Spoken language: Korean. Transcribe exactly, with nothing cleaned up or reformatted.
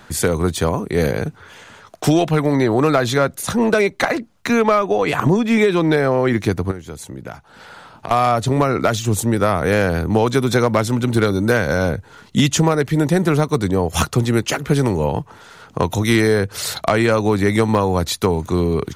있어요. 그렇죠. 예. 구오팔공님, 오늘 날씨가 상당히 깔끔하고 야무지게 좋네요. 이렇게 또 보내주셨습니다. 아, 정말 날씨 좋습니다. 예. 뭐 어제도 제가 말씀을 좀 드렸는데, 예. 이 초 만에 피는 텐트를 샀거든요. 확 던지면 쫙 펴지는 거. 어, 거기에 아이하고 애기 엄마하고 같이 또 그